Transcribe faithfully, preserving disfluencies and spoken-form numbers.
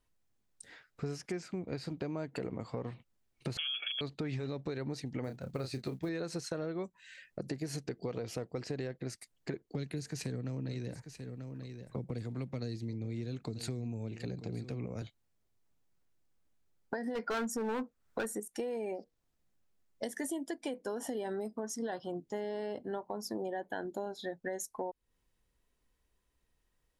Pues es que es un, es un tema que a lo mejor pues tú y yo no podríamos implementar, pero si tú pudieras hacer algo, ¿a ti qué se te ocurre? O sea, ¿cuál sería, crees que, cre- cuál crees que sería una buena idea? Que sería una buena idea. Como por ejemplo para disminuir el consumo o el calentamiento global. Pues el consumo, pues es que es que siento que todo sería mejor si la gente no consumiera tantos refrescos